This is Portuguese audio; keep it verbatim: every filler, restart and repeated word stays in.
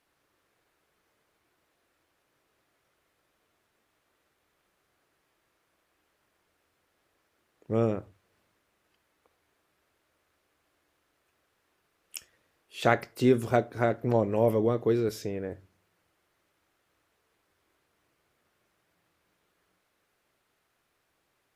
Ah, Shaktiv Rak- Rakhmonov, alguma coisa assim, né?